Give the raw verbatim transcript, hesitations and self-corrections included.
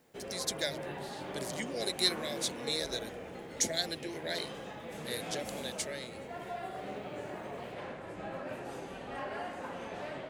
These two guys were, but if you want to get around some men that are trying to do it right and jump on that train,